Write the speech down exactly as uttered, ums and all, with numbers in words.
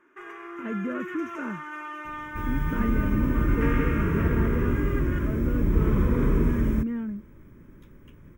Àjọ FIFA ń palẹ̀mọ́ eré ìdárayá ọlọ́dọọdún mẹ́rin.